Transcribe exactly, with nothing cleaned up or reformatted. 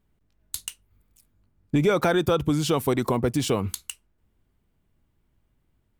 The girl carry third position for the competition.